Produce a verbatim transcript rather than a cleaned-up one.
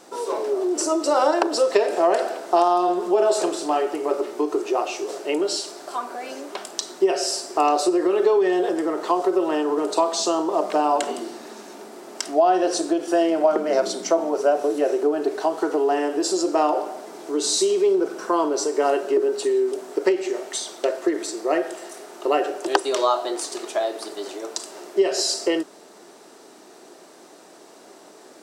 Sometimes, okay, all right. Um, what else comes to mind when you think about the book of Joshua? Amos? Conquering. Yes. Uh, so they're going to go in and they're going to conquer the land. We're going to talk some about why that's a good thing and why we may have some trouble with that. But yeah, they go in to conquer the land. This is about receiving the promise that God had given to the patriarchs back previously, right? Elijah. There's the allotments to the tribes of Israel. Yes, and